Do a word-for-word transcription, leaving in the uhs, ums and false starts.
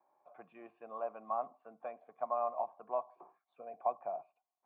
produce in eleven months, and thanks for coming on Off the Blocks Swimming Podcast.